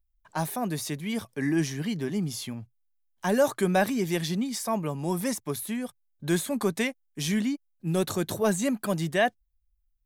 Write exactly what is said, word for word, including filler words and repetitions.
afin de séduire le jury de l'émission. Alors que Marie et Virginie semblent en mauvaise posture, de son côté, Julie, notre troisième candidate,